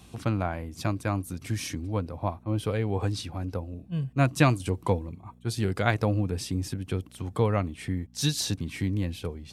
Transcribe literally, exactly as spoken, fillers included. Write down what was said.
部分来像这样子去询问的话，他们说哎、欸，我很喜欢动物，嗯，那这样子就够了嘛？就是有一个爱动物的心，是不是就足够让你去支持你去念兽医？